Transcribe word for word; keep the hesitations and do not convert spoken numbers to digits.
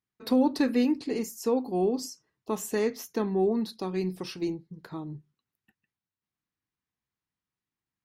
Der tote Winkel ist so groß, dass selbst der Mond darin verschwinden kann.